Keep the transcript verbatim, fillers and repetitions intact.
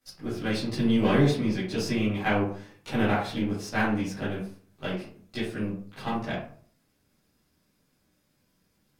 with relation to new Irish music, just seeing how can it actually withstand these kind of like different content.